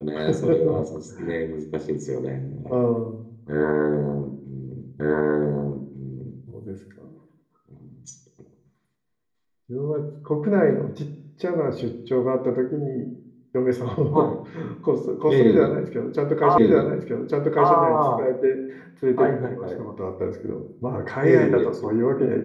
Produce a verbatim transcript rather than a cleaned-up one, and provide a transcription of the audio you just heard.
ね、それはそうですね、難しいですよね。うん。うーん、うーん、うん、そうですか。自分は国内のちっちゃな出張があったときに、嫁さんをはこっそこっい。そりじゃええ。ないですけど、ちゃんと会社あ、ええじゃないですけど、ちゃんと会社にはああ、伝えて連れて行はいったりははいはい。してことはあったんですけど、まあ、ええ海外だとええ。そういうわけにはい